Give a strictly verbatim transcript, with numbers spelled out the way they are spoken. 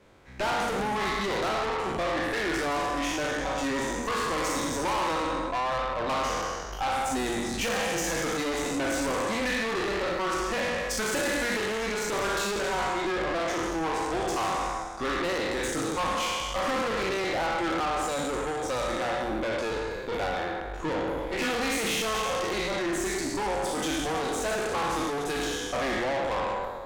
That was the movie Heal. Now what to rub your fingers on, you should never touch heels in the first place because a lot of them are electric. As its name suggests, this type of heels can mess you up. Even if you were to hit the first hit. Specifically, the newly discovered two and a half meter electric force Volta. Great name, gets to the punch. Appropriately named after Alessandro Volta, the guy who invented the battery. Cool. It can release a shock up to eight hundred sixty volts, which is more than seven times the voltage of a wall pump.